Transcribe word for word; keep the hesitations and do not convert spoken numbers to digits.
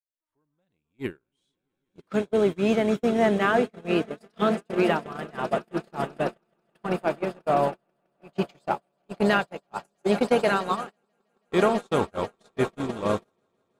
for many years. You couldn't really read anything then. Now you can read. There's tons to read online now about Kutan, but twenty-five years ago, you teach yourself. You can now take classes. You can take it online. It also helps if you love